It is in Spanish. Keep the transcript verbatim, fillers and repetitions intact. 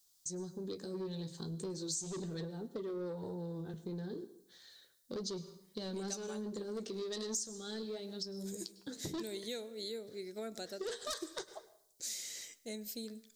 Ha sido más complicado que un elefante, eso sí, la verdad, pero al final, oye, y además ahora me he enterado de que viven en Somalia y no sé dónde. No, y yo, y yo, y que comen patatas. En fin.